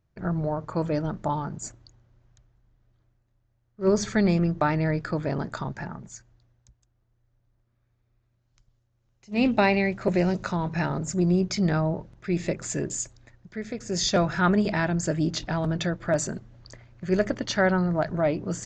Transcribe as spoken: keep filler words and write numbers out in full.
or more covalent bonds. Rules for naming binary covalent compounds. To name binary covalent compounds, we need to know prefixes. The prefixes show how many atoms of each element are present. If we look at the chart on the right, we'll see